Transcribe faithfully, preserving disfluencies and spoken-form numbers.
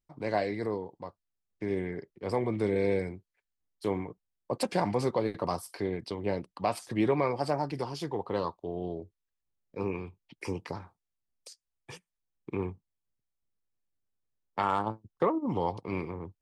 내가 알기로 막 그 여성분들은 좀 어차피 안 벗을 거니까 마스크 좀 그냥 마스크 위로만 화장하기도 하시고 그래갖고 응 그니까 응 아 그러면 뭐 응 응